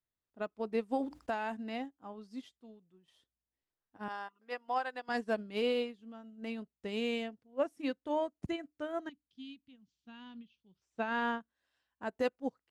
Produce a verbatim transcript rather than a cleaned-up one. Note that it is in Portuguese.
para poder voltar, né, aos estudos. A memória não é mais a mesma, nem o tempo. Assim, eu estou tentando aqui pensar, me esforçar, até porque